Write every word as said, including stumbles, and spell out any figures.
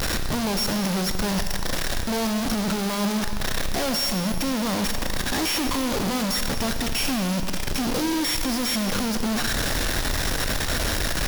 almost under his breath, moaning a little louder, "Elsie, dear wife, I should go at once for Doctor King, the English physician who's been..."